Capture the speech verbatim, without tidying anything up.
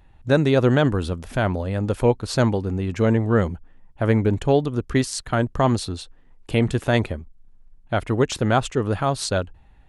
Then the other members of the family and the folk assembled in the adjoining room, having been told of the priest's kind promises, came to thank him. After which the master of the house said,